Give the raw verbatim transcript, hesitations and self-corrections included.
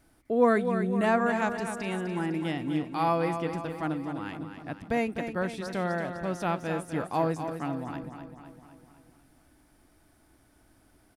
Or you, or you never, never have to stand in line again. You always get to the front of the line. At the bank, at the grocery store, at the post office, you're always at the front of the line.